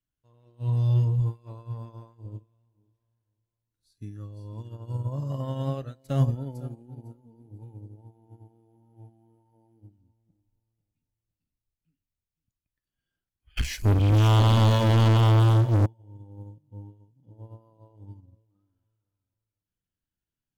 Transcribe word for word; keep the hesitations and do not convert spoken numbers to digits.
زيارتهم احشرنا